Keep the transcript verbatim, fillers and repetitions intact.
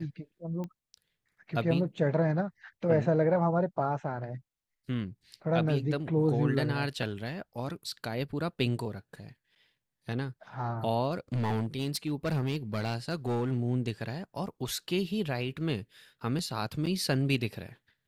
क्योंकि हम लोग क्योंकि हम अभी। लोग चढ़ रहे हैं ना, तो हम्म। ऐसा लग रहा है हमारे पास आ रहा है, हम्म। थोड़ा अभी नजदीक एकदम क्लोज व्यू लग गोल्डन रहा है। आवर चल रहा है और स्काई पूरा पिंक हो रखा है है ना। हाँ। और माउंटेन्स के ऊपर हमें एक बड़ा सा गोल मून दिख रहा है और उसके ही राइट में हमें साथ में ही सन भी दिख रहा है।